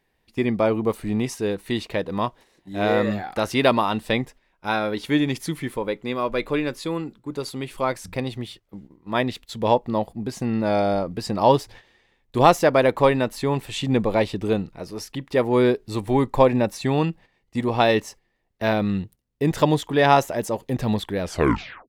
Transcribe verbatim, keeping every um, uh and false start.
Ich dir den Ball rüber für die nächste Fähigkeit immer, yeah. ähm, dass jeder mal anfängt. Äh, ich will dir nicht zu viel vorwegnehmen, aber bei Koordination, gut, dass du mich fragst, kenne ich mich, meine ich zu behaupten, auch ein bisschen, äh, ein bisschen aus. Du hast ja bei der Koordination verschiedene Bereiche drin. Also es gibt ja wohl sowohl Koordination, die du halt ähm, intramuskulär hast, als auch intermuskulär hast.